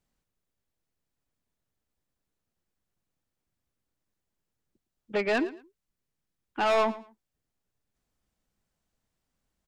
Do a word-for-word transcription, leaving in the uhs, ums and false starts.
بجد. اه.